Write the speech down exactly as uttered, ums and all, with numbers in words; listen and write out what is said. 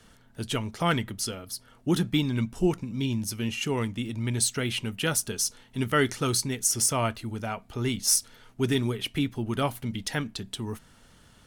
as John Kleinig observes, would have been an important means of ensuring the administration of justice in a very close-knit society without police, within which people would often be tempted to re-